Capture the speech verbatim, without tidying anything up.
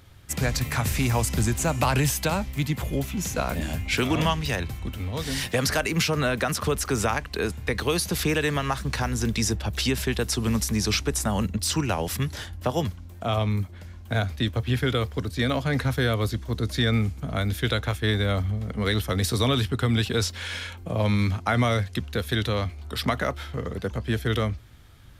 Experte, Kaffeehausbesitzer, Barista, wie die Profis sagen. Ja. Schönen guten Morgen, Michael. Guten Morgen. Wir haben es gerade eben schon äh, ganz kurz gesagt, äh, der größte Fehler, den man machen kann, sind diese Papierfilter zu benutzen, die so spitz nach unten zulaufen. Warum? Ähm, ja, die Papierfilter produzieren auch einen Kaffee, aber sie produzieren einen Filterkaffee, der im Regelfall nicht so sonderlich bekömmlich ist. Ähm, einmal gibt der Filter Geschmack ab, äh, der Papierfilter.